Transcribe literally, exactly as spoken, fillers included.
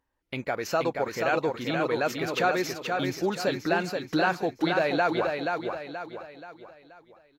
Encabezado por Gerardo Quirino Velázquez Chávez, impulsa el plan Tlajo Cuida el Agua.